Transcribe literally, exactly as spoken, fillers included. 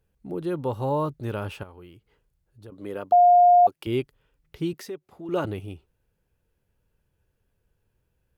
मुझे बहुत निराशा हुई जब मेरा केक ठीक से फूला नहीं।